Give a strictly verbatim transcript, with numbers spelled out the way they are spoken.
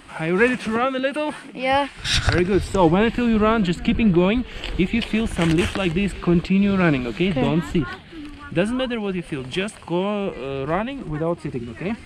Are you ready to run a little? Yeah. Very good. So when I tell you run, just keeping going. If you feel some lift like this, continue running, okay? okay. Don't sit. Doesn't matter what you feel, just go uh, running without sitting, okay?